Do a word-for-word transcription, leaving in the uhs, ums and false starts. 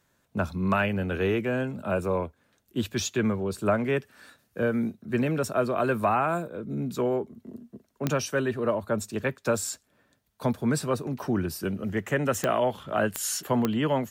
nach meinen Regeln. Also ich bestimme, wo es lang geht. Ähm, wir nehmen das also alle wahr, ähm, so unterschwellig oder auch ganz direkt, dass Kompromisse was Uncooles sind. Und wir kennen das ja auch als Formulierung